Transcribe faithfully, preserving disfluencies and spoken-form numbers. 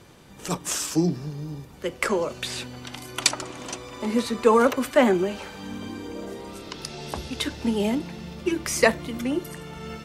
The fool. The corpse. And his adorable family. You took me in. You accepted me.